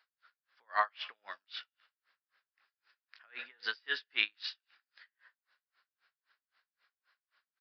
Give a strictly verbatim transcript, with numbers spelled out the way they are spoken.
for our storms. How he gives us his peace